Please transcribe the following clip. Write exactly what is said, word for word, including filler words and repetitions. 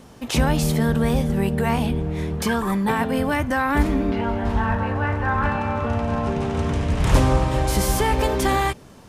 A choice filled with regret till the night we were done. Till the night we were done. So second time.